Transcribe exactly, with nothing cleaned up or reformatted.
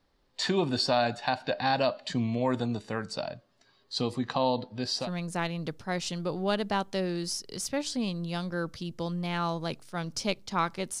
two of the sides have to add up to more than the third side. So if we called this side from anxiety and depression, but what about those, especially in younger people now, like from TikTok, it's